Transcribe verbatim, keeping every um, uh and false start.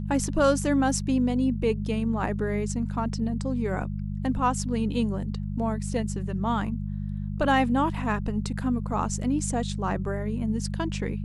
I suppose there must be many big game libraries in continental Europe, and possibly in England, more extensive than mine, but I have not happened to come across any such library in this country.